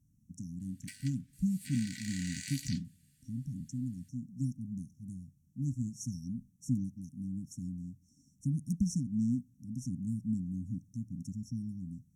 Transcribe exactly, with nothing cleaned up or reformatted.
ต่อแรงขับเคลื่อนเพื่อคุณอยู่ในทุกถิ่นพร้อมผ่านช่วงเวลาที่ยากลำบากให้ได้นี่คือสามสิ่งหลักๆในเว็บไซต์นี้สำหรับเอพิโซดนี้เอพิโซดแรกหนึ่งในหกที่ผมจะค่อยๆเล่านะ